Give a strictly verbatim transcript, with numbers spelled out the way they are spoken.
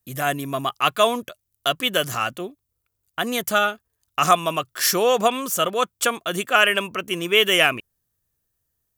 इदानीं मम अकौण्ट् अपि दधातु, अन्यथा अहं मम क्षोभं सर्वोच्चम् अधिकारिणं प्रति निवेदयामि।